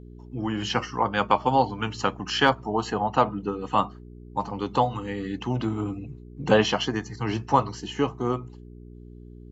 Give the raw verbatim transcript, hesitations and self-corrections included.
Oui, ils cherchent toujours la meilleure performance, donc même si ça coûte cher, pour eux c'est rentable, de, enfin, en termes de temps et tout, de d'aller chercher des technologies de pointe. Donc c'est sûr que